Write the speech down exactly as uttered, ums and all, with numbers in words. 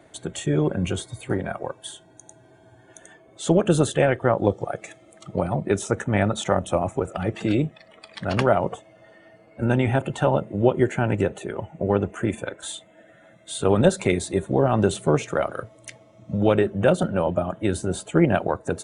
Just the two and just the three networks. So what does a static route look like? Well, it's the command that starts off with I P, then route, and then you have to tell it what you're trying to get to, or the prefix. So in this case, if we're on this first router, what it doesn't know about is this three network that's